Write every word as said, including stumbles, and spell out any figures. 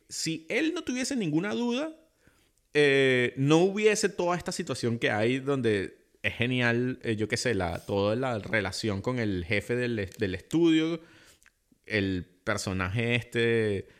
si él no tuviese ninguna duda, eh, no hubiese toda esta situación que hay donde es genial, eh, yo qué sé, la, toda la relación con el jefe del, del estudio, el personaje este